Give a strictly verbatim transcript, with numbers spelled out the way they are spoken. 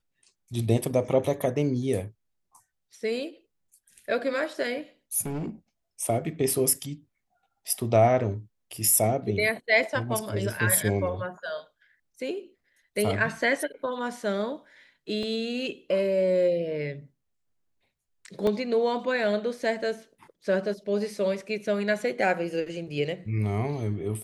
de dentro da própria academia. Sim, é o que mais tem. Sim, sabe? Pessoas que estudaram, que Que tem sabem acesso à como as forma, coisas à, à funcionam, formação. Sim, tem sabe? acesso à informação e é, continuam apoiando certas, certas posições que são inaceitáveis hoje em dia, né? Não, eu, eu,